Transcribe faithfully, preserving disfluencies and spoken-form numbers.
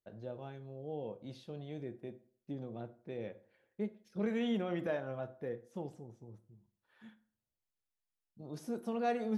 じゃがいもを一緒に茹でてっていうのがあって、え、それでいいのみたいなのがあって、そうそうそうそう。もう薄、その代わり